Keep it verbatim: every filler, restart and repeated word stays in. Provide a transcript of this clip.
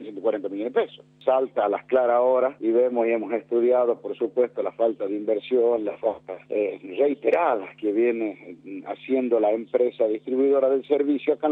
ciento cuarenta millones de pesos. Salta a las claras horas y vemos y hemos estudiado, por supuesto, la falta de inversión, las faltas eh, reiteradas que viene haciendo la empresa distribuidora del servicio acá